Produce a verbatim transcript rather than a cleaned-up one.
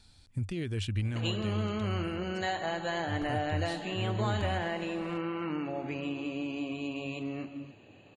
In theory, there should be no more damage done.